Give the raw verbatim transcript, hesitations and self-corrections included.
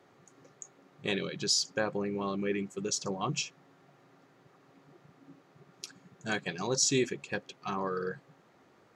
Anyway, just babbling while I'm waiting for this to launch. Okay, now let's see if it kept our